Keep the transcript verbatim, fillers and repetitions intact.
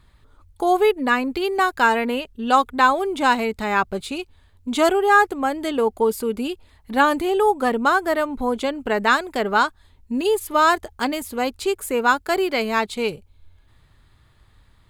Covid નાઇન્ટીનના કારણે lockdown જાહેર થયા પછી જરૂરિયાતમંદ લોકો સુધી રાંધેલું ગરમાગરમ ભોજન પ્રદાન કરવા નિઃસ્વાર્થ અને સ્વૈચ્છિક સેવા કરી રહ્યા છે.